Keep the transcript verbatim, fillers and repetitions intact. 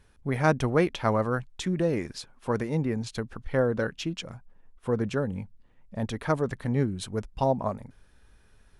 We had to wait, however, two days for the Indians to prepare their chicha for the journey and to cover the canoes with palm awning.